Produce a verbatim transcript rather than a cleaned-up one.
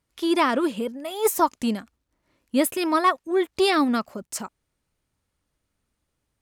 किराहरू हेर्नै सक्तिनँ। यसले मलाई उल्टी आउन खोज्छ।